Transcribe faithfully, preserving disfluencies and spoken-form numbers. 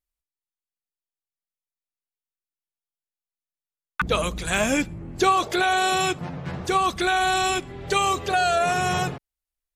Chocolate! Chocolate! Chocolate! Chocolate!